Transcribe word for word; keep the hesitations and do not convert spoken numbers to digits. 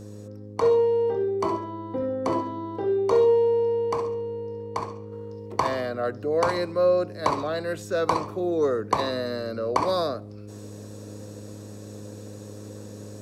And our Dorian mode and minor seven chord. And a one.